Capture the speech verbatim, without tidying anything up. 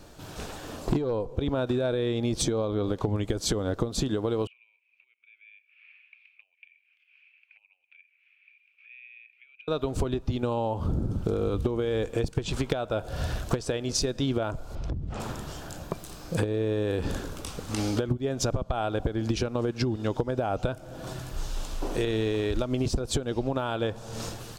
Io prima di dare inizio alle comunicazioni, al Consiglio, volevo solo due brevi note. Vi ho già dato un fogliettino eh, dove è specificata questa iniziativa eh, dell'udienza papale per il diciannove giugno come data. L'amministrazione comunale